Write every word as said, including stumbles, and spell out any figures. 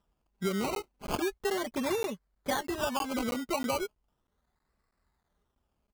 என்ன சூப்பரா இருக்குது? கேண்டீன்ல வாங்கின வெண்பொங்கல்.